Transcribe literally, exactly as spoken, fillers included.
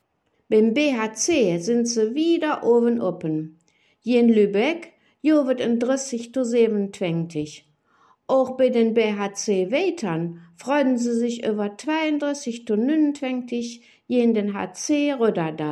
Beim B H C sind sie wieder oben open. Hier in Lübeck jowet en dreißig zu siebenundzwanzig. Auch bei den B H C-Weitern freuen sie sich über zweiunddreißig zu neunundzwanzig gegen den H C Rotterdam.